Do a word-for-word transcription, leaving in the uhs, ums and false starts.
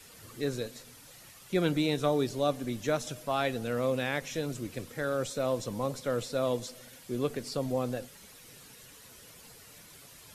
is it? Human beings always love to be justified in their own actions. We compare ourselves amongst ourselves. We look at someone that